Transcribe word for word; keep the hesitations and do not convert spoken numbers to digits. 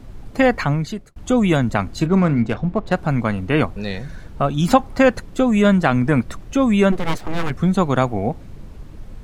이석태 당시 특조위원장, 지금은 이제 헌법재판관인데요. 네. 어, 이석태 특조위원장 등 특조위원들의 성향을 분석을 하고